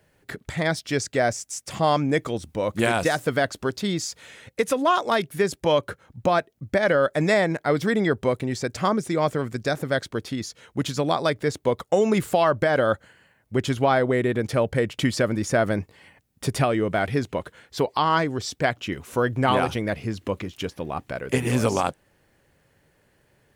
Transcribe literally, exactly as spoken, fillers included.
past Just Guests Tom Nichols book, yes. The Death of Expertise. It's a lot like this book, but better. And then I was reading your book and you said Tom is the author of The Death of Expertise, which is a lot like this book, only far better, which is why I waited until page two seventy-seven to tell you about his book. So I respect you for acknowledging yeah. that his book is just a lot better than It yours. Is a lot